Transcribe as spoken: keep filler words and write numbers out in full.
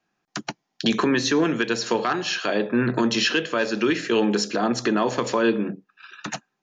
Die Kommission wird das Voranschreiten und die schrittweise Durchführung des Plans genau verfolgen.